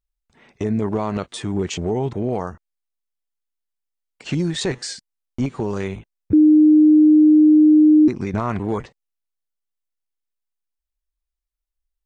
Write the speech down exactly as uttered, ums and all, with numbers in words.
in the run-up to which World War Q six, equally completely non-wood.